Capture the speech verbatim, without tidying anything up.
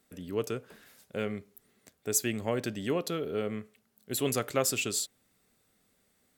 die Jurte. Ähm, deswegen heute die Jurte. Ähm, ist unser klassisches